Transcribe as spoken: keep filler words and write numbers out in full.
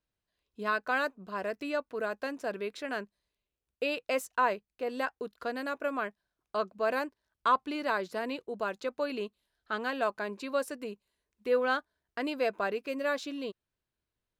ह्या काळांत भारतीय पुरातन सर्वेक्षणान एएसआय केल्ल्या उत्खनना प्रमाण अकबरान आपली राजधानी उबारचे पयलीं हांगा लोकांची वसती, देवळां आनी वेपारी केंद्रां आशिल्लीं.